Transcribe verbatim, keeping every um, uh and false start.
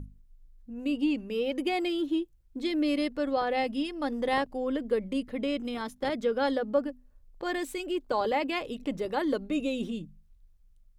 मिगी मेद गै नेईं ही जे मेरे परोआरै गी मंदरै कोल गड्डी खढेरने आस्तै जगह लब्भग, पर असें गी तौले गै इक जगह लब्भी गेई ही।